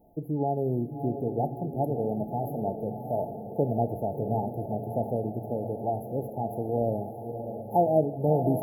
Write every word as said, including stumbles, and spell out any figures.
If you want to be a direct competitor in the console market, well, according to Microsoft, they're not, because Microsoft already declared they've lost this console war. I, I know these